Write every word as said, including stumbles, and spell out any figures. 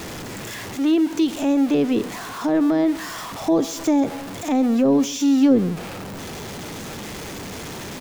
Lim Tik En David, Herman Hochstedt, and Yeo Shih Yun.